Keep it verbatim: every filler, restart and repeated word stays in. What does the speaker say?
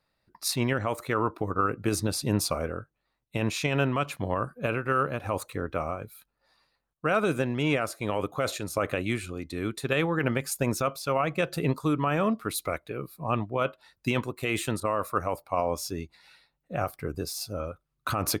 senior healthcare reporter at Business Insider, and Shannon Muchmore, editor at Healthcare Dive. Rather than me asking all the questions like I usually do, today we're going to mix things up so I get to include my own perspective on what the implications are for health policy after this uh, consequence.